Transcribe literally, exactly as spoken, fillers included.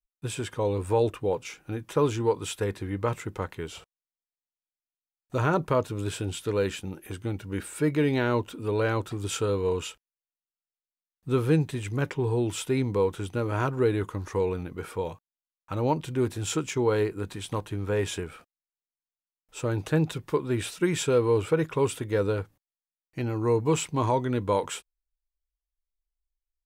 This is called a volt watch, and it tells you what the state of your battery pack is. The hard part of this installation is going to be figuring out the layout of the servos. The vintage metal-hulled steamboat has never had radio control in it before, and I want to do it in such a way that it's not invasive. So I intend to put these three servos very close together in a robust mahogany box.